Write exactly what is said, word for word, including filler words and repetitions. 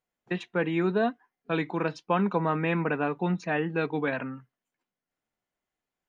Mateix període que li correspon com a membre del Consell de Govern.